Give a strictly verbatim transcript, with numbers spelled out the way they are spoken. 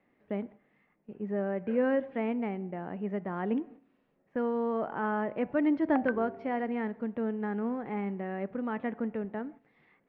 friend. He's a dear friend and uh, he's a darling. So ఎప్పటి నుంచో తనతో work చేయాలని అనుకుంటూ ఉన్నాను అండ్ ఎప్పుడు మాట్లాడుకుంటూ ఉంటాం